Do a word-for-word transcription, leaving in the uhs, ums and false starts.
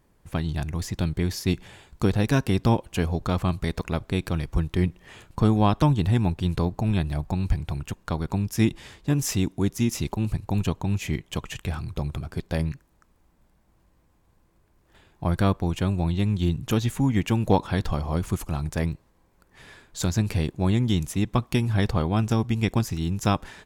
發言人盧士頓表示，具體加幾多最好交翻俾獨立機構嚟判斷。佢話當然希望見到工人有公平同足夠嘅工資，因此會支持公平工作公署作出嘅行動同埋決定。外交部長黃英賢再次呼籲中國喺台海恢復冷靜。上星期，黃英賢指北京喺台灣周邊嘅軍事演習